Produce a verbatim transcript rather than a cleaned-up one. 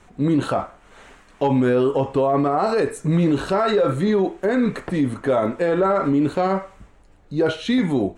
מנחה. אומר אותו עם הארץ, מנחה יביאו אין כתיב כאן, אלא מנחה ישיבו.